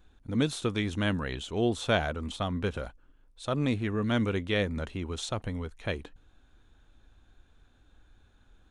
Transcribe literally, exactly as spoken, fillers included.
In the midst of these memories, all sad and some bitter, suddenly he remembered again that he was supping with Kate.